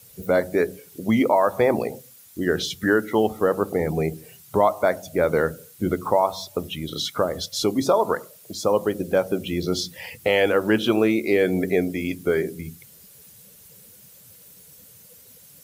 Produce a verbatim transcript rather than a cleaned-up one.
The fact that we are family. We are spiritual, forever family, brought back together through the cross of Jesus Christ. So we celebrate. We celebrate the death of Jesus. And originally in, in the, the, the